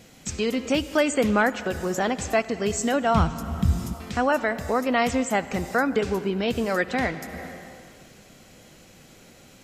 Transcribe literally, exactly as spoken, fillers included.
due to take place in March but was unexpectedly snowed off. However, organizers have confirmed it will be making a return.